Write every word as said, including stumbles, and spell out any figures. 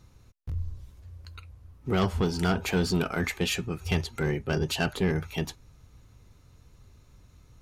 Ralph was not chosen Archbishop of Canterbury by the Chapter of Canterbury.